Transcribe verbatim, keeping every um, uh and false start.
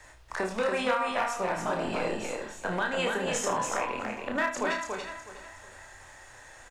Because really, y'all, that's where the money is. The money is in the songwriting, and that's where